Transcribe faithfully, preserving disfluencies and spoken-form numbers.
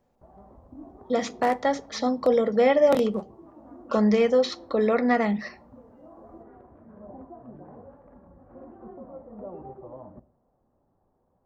Las patas son color verde olivo, con dedos color naranja.